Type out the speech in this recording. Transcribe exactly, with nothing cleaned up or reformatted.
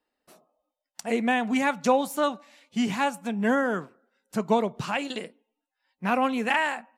Amen. We have Joseph. He has the nerve to go to Pilate. Not only that,